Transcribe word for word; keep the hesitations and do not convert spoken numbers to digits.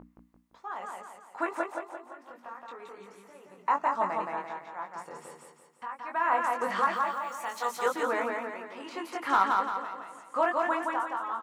Plus, quit for the factories that use ethical manufacturing practices. Pack your bags with high-quality essentials you'll be wearing for vacations to come. Go to Quince dot com.